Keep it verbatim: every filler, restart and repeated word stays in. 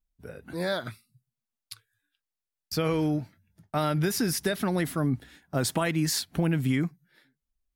But yeah. So uh, this is definitely from uh, Spidey's point of view.